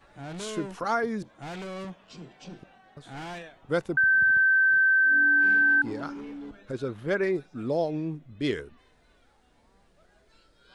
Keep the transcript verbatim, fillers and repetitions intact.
Hallo. Surprise. Hallo. Ah, ja. With a yeah, has a very long beard.